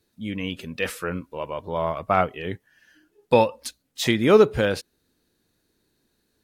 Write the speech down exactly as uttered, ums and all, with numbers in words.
unique and different, blah, blah, blah, about you. But to the other person,